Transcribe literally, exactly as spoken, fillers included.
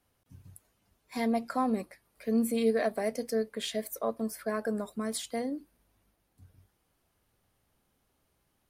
Herr MacCormick, können Sie Ihre erweiterte Geschäftsordnungsfrage nochmals stellen?